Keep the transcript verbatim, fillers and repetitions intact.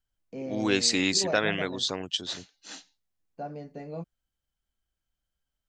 Uy, Eh, sí, y sí, bueno, también me también, gusta mucho, sí. también tengo